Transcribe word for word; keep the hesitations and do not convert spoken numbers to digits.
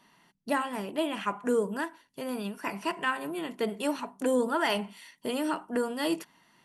Do là đây là học đường á, cho nên là những khoảnh khắc đó giống như là tình yêu học đường á bạn. Tình yêu học đường ấy